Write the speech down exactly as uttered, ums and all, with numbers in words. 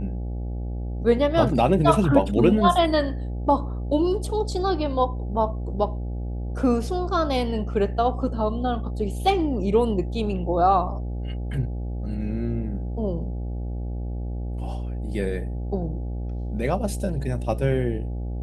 음. 왜냐면 나도 나는 근데 진짜 사실 그 막 모르는 전날에는 막 엄청 진하게 막 막 막 그 순간에는 그랬다가 그 다음날은 갑자기 쌩 이런 느낌인 거야. 음. 어, 어, 이게 어. 내가 봤을 때는 그냥 다들